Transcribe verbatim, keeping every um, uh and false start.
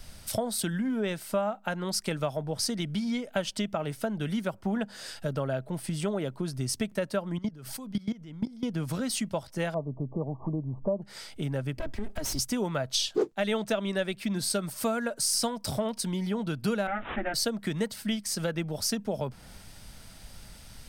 France, l'UEFA annonce qu'elle va rembourser les billets achetés par les fans de Liverpool. Dans la confusion et à cause des spectateurs munis de faux billets, des milliers de vrais supporters avaient été refoulés du stade et n'avaient pas pu assister au match. Allez, on termine avec une somme folle, cent trente millions de dollars. C'est la somme que Netflix va débourser pour